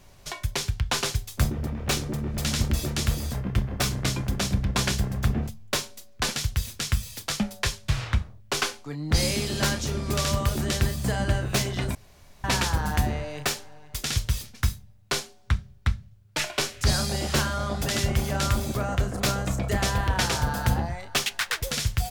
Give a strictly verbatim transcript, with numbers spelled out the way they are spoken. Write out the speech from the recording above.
Grenade launcher roars in a television sky. Tell me how many young brothers must die.